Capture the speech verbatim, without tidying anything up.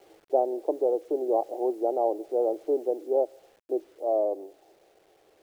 dann kommt ja das schöne Hosianna und es wäre dann schön, wenn ihr mit ähm,